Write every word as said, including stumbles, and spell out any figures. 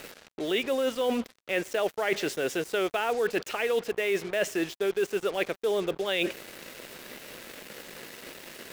legalism and self-righteousness. And so if I were to title today's message, though this isn't like a fill in the blank,